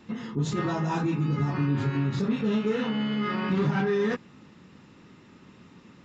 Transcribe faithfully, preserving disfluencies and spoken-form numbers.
उसके बाद आगे की कथा सुनिए। सभी कहेंगे कि हरे